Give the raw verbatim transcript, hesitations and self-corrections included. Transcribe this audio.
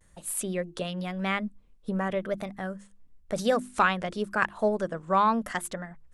"I see your game, young man," he muttered with an oath. "But you'll find that you've got hold of the wrong customer.